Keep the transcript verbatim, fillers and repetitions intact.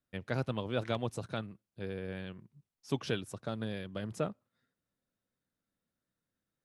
ככה אתה מרוויח גם עוד שחקן, סוג של שחקן באמצע.